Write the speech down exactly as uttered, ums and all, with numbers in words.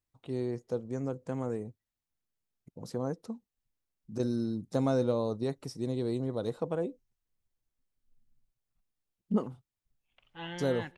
que estar viendo el tema de, ¿cómo se llama esto? Del tema de los días que se tiene que pedir mi pareja para ir. No, Ah, claro.